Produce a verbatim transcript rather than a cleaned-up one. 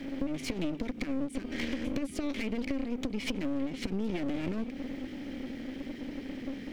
dimensione e importanza, passò ai Del Carretto di Finale, famiglia della nota